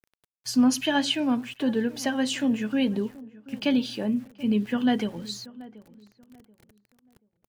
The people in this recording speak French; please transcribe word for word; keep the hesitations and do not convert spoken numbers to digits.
Son inspiration vient plutôt de l'observation du ruedo, du callejon et des burladeros.